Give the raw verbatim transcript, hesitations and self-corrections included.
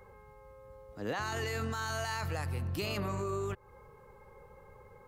Well, I live my life like a game of roulette.